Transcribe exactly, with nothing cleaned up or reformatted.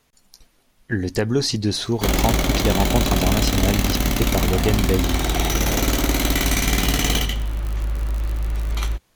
Le tableau ci-dessous reprend toutes les rencontres internationales disputées par Logan Bailey.